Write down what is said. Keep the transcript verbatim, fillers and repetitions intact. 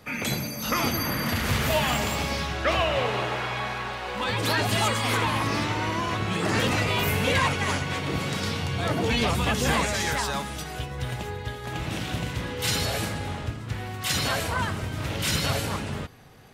yourself.